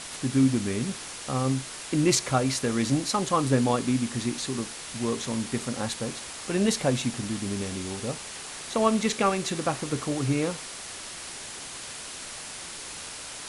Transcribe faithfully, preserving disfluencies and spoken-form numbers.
to do them in. Um, in this case there isn't. Sometimes there might be because it sort of works on different aspects, but in this case you can do them in any order. So I'm just going to the back of the court here,